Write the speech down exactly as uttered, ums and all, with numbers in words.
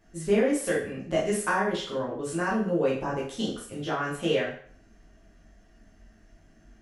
is very certain that this Irish girl was not annoyed by the kinks in John's hair.